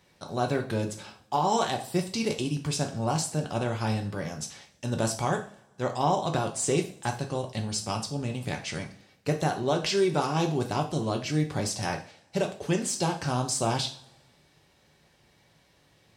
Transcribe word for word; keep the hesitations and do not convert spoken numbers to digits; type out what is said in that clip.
leather goods, all at fifty to eighty percent less than other high-end brands. And the best part? They're all about safe, ethical, and responsible manufacturing. Get that luxury vibe without the luxury price tag. Hit up quince.com slash